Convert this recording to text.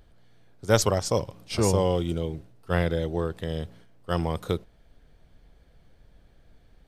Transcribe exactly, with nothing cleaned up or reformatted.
That's what I saw. Sure. I saw, you know, granddad work and grandma cook.